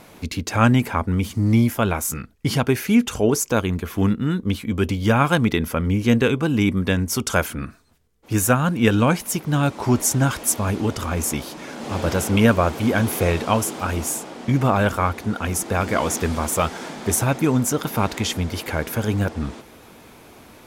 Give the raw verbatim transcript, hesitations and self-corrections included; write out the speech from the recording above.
Die Titanic haben mich nie verlassen. Ich habe viel Trost darin gefunden, mich über die Jahre mit den Familien der Überlebenden zu treffen. Wir sahen ihr Leuchtsignal kurz nach zwei Uhr dreißig, aber das Meer war wie ein Feld aus Eis. Überall ragten Eisberge aus dem Wasser, weshalb wir unsere Fahrtgeschwindigkeit verringerten.